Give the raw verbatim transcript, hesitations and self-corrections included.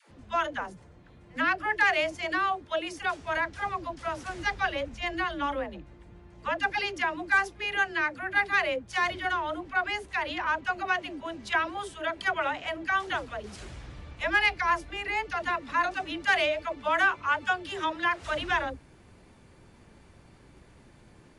बरदास्त नागरोटारे सेना और पुलिस पराक्रम को प्रशंसा कले जनरल नरवणे। गतकाली जम्मू काश्मीर नागरोटा ठारे चार जन अनुप्रवेशकारी आतंकवादी को जम्मू सुरक्षा बल एनकाउंटर करिछि। एमाने काश्मीर रे तथा भारत भितर एक बड़ आतंकी हमला करिबार